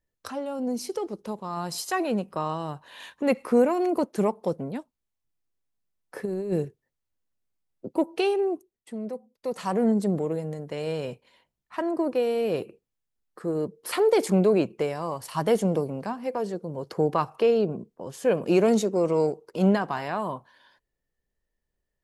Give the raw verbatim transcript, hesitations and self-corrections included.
하려는 시도부터가 시작이니까. 근데 그런 거 들었거든요. 그 꼭 게임 중독도 다루는진 모르겠는데 한국에 그 삼 대 중독이 있대요. 사 대 중독인가 해 가지고 뭐 도박, 게임, 뭐 술 뭐 이런 식으로 있나 봐요.